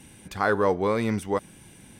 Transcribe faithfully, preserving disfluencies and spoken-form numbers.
Tyrell Williams was